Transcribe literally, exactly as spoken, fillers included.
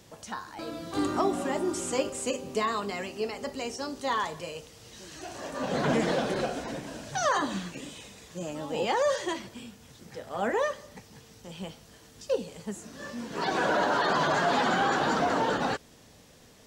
Time. Oh, for heaven's sake, sit down, Eric. You make the place untidy. Ah, there we are. Dora. Cheers.